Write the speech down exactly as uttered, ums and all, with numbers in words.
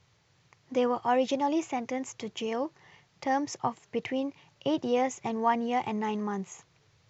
they were originally sentenced to jail terms of between eight years and one year and nine months